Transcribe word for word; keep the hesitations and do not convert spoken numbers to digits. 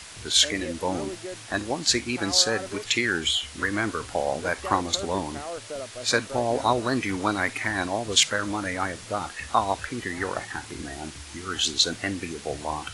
the skin and bone. And once he even said with tears, "Remember, Paul, that promised loan." Said Paul, "I'll lend you when I can all the spare money I have got. Ah, Peter, you're a happy man. Yours is an enviable lot."